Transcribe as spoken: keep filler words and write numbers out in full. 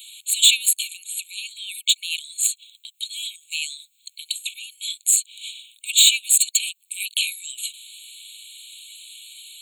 So she was given three large needles, a plan wheel, and three nuts, which she was to take great care of.